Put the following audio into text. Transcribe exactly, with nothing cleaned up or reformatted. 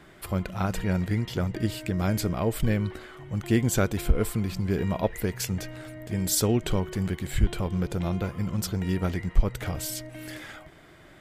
Freund Adrian Winkler und ich gemeinsam aufnehmen und gegenseitig veröffentlichen wir immer abwechselnd den Soul Talk, den wir geführt haben miteinander in unseren jeweiligen Podcasts.